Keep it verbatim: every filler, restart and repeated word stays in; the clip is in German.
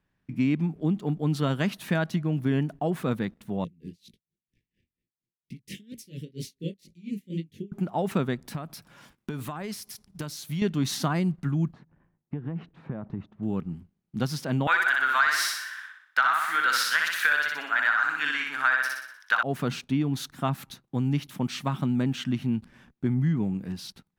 gegeben und um unserer Rechtfertigung willen auferweckt worden ist. Die Tatsache, dass Gott ihn von den Toten auferweckt hat, beweist, dass wir durch sein Blut gerechtfertigt wurden. Und das ist erneut ein Beweis dafür, dass Rechtfertigung eine Angelegenheit der Auferstehungskraft und nicht von schwachen menschlichen Bemühungen ist.